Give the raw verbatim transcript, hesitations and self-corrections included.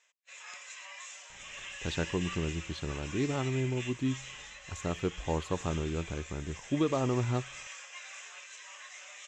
تشکر میکنم از اینکه شنونده برنامه ما بودید. از طرف پارسا فناییان تهیه کننده خوب برنامه هم